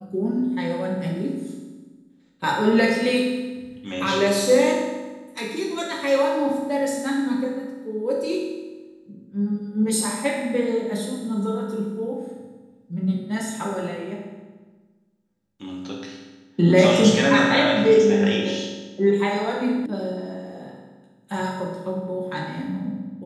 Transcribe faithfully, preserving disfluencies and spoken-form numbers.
أكون حيوان أليف؟ هقول لك ليه. ماشي. علشان أكيد وأنا حيوان مفترس مهما كانت قوتي مش هحب أشوف نظرات الخوف من الناس حواليا، منطقي. لكن أحب الحيوان هاخد حبه وحنانه